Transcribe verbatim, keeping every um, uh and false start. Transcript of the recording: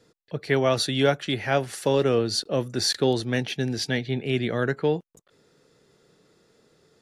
Okay, wow. So you actually have photos of the skulls mentioned in this nineteen eighty article?